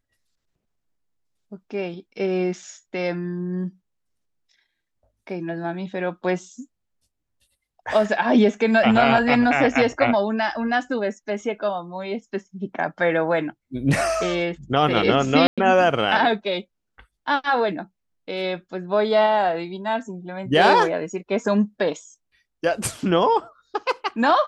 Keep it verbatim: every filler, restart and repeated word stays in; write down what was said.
Ok, este, mm, ok, no es mamífero, pues, o sea, ay, es que no, no, más bien no sé si es como una, una subespecie como muy específica, pero bueno, No, no, este, no, no, sí, nada ah, raro. ok, ah, bueno, eh, pues voy a adivinar, simplemente voy ¿Ya? a decir que es un pez, ¿Ya? ¿No? ¿no?